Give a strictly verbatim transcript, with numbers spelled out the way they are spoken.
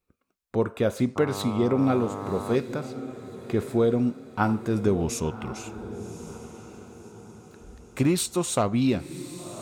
porque así persiguieron a los profetas que fueron antes de vosotros. Cristo sabía